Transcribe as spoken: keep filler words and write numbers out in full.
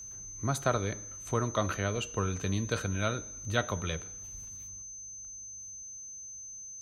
Más tarde fueron canjeados por el teniente general Yakovlev.